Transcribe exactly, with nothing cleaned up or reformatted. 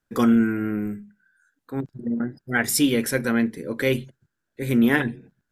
Con, ¿cómo se llama? Con arcilla, exactamente. Ok, qué genial.